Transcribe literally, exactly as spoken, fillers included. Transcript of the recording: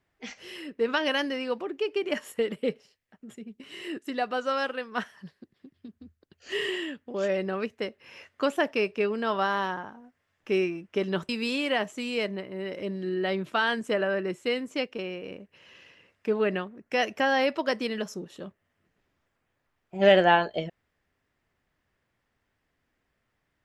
De más grande digo: "¿Por qué quería ser ella?". Sí, si la pasaba re mal. Bueno, ¿viste? Cosas que que uno va que que nos vivir así en en en la infancia, la adolescencia, que que bueno, ca cada época tiene lo suyo. Es verdad, es